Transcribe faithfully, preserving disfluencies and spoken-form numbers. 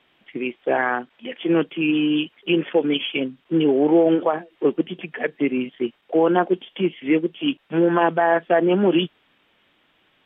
tigadzirisa yatinoti information neurongwa hwekuti tigadzirise kuona kuti tizive kuti mumabasa nemuri